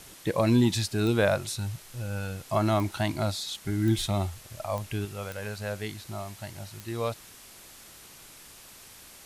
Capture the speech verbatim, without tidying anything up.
det åndelige tilstedeværelse, øh, ånder omkring os, spøgelser, afdøde og hvad der ellers er væsener omkring os. Og det er jo også